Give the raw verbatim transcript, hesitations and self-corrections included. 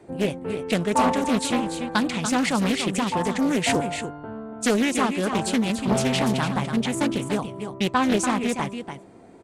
月，整个加州地区房产销售每尺价格的中位数。九月价格比去年同期上涨百分之三点六，比八月下跌百。